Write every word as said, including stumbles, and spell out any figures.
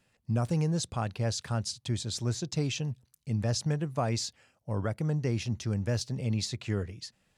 Nothing in this podcast constitutes a solicitation, investment advice, or recommendation to invest in any securities.